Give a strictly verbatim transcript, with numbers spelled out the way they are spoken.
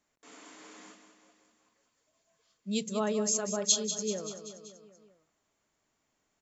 Не твое собачье дело.